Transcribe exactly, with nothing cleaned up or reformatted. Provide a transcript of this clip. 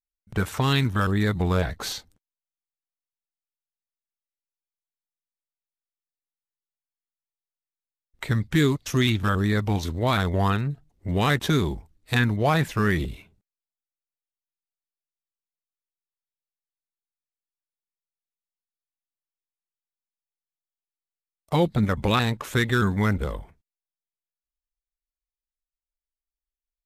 Define variable x. Compute three variables y one, y two, and y three. Open the blank figure window.